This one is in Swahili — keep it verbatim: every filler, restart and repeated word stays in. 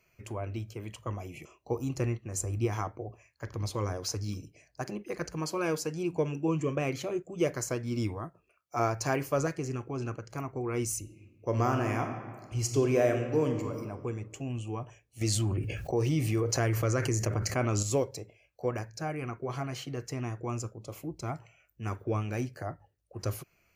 tuandike vitu kama hivyo. Kwa internet inasaidia hapo katika masuala ya usajili. Lakini pia katika masuala ya usajili kwa mgonjwa ambaye alishawahi kuja akasajiliwa, uh, taarifa zake zinakuwa zinapatikana kwa urahisi, kwa maana ya historia ya mgonjwa inakuwa imetunzwa vizuri. Kwa hivyo taarifa zake zitapatikana zote. Kwa daktari anakuwa hana shida tena ya kuanza kutafuta na kuhangaika kutafuta